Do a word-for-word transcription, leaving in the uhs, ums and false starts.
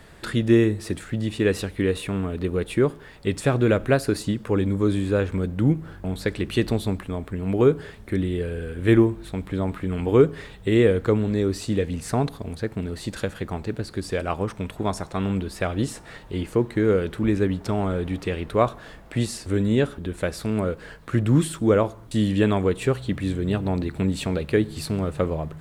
Notre idée, c'est de fluidifier la circulation des voitures et de faire de la place aussi pour les nouveaux usages mode doux. On sait que les piétons sont de plus en plus nombreux, que les euh, vélos sont de plus en plus nombreux et euh, comme on est aussi la ville-centre, on sait qu'on est aussi très fréquenté parce que c'est à La Roche qu'on trouve un certain nombre de services et il faut que euh, tous les habitants euh, du territoire puissent venir de façon euh, plus douce ou alors s'ils viennent en voiture, qu'ils puissent venir dans des conditions d'accueil qui sont euh, favorables.